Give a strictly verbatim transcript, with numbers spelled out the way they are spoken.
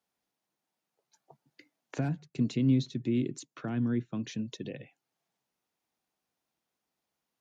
That continues to be its primary function today.